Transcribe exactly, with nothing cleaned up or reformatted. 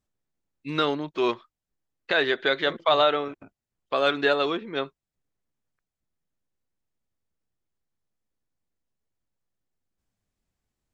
Não, não tô. Cara, já pior que já me falaram, falaram dela hoje mesmo.